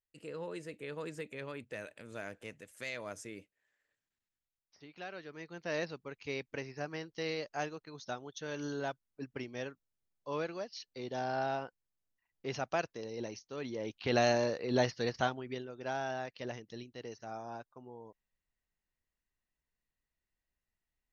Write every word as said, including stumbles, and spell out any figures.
Se quejó y se quejó y se quejó y te, o sea, que te feo así. Sí, claro, yo me di cuenta de eso porque precisamente algo que gustaba mucho del la- el primer Overwatch era esa parte de la historia y que la, la historia estaba muy bien lograda, que a la gente le interesaba como